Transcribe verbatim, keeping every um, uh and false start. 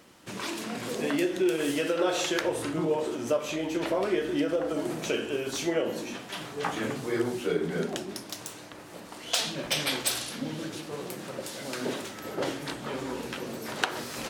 jedenaście osób było za przyjęciem uchwały, jeden był wstrzymujący się. Dziękuję uprzejmie.